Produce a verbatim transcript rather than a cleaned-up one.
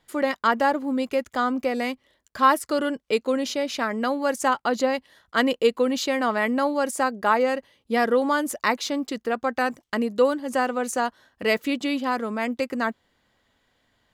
फुडें आदार भुमिकेंत काम केलें, खास करून एकुणशे शाण्णव वर्सा अजय आनी एकुणशे णव्याण्णव वर्सा गायर ह्या रोमान्स ऍक्शन चित्रपटांत आनी दोन हजार वर्सा रेफ्युजी ह्या रोमँटीक नाटकांत.